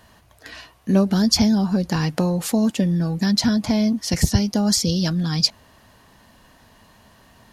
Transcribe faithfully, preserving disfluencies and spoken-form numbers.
老闆請我去大埔科俊路間餐廳食西多士飲奶茶